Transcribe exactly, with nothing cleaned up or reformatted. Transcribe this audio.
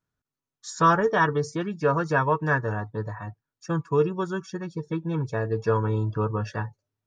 ساره در بسیاری جاها جواب ندارد بدهد چون طوری بزرگ شده که فکر نمی‌کرده جامعه اینطور باشد.